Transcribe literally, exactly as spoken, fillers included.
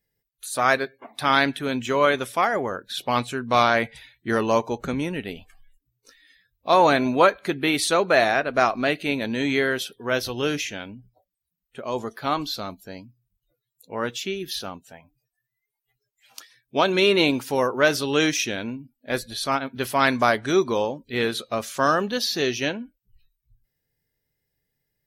decide a time to enjoy the fireworks sponsored by your local community. Oh, and what could be so bad about making a New Year's resolution to overcome something or achieve something? One meaning for resolution, as desi- defined by Google, is a firm decision